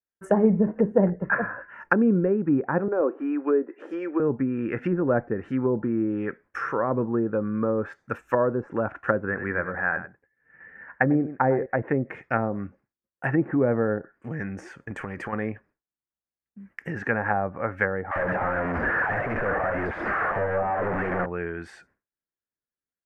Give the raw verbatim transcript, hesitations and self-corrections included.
sides of dissent. I mean, maybe. I don't know. He would, he will be, if he's elected, he will be probably the most, the farthest left president we've ever had. I mean, I, I think, um, I think whoever wins in twenty twenty is going to have a very hard time. I think their party is probably going to lose.